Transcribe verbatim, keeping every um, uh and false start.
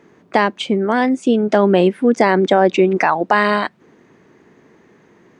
搭荃灣綫到美孚站再轉九巴